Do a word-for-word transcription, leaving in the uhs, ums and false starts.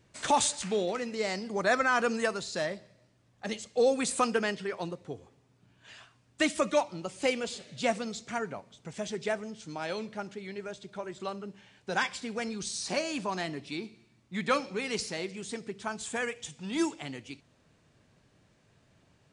costs more in the end, whatever Adam and the others say, and it's always fundamentally on the poor. They've forgotten the famous Jevons paradox, Professor Jevons from my own country, University College London, that actually when you save on energy, you don't really save, you simply transfer it to new energy.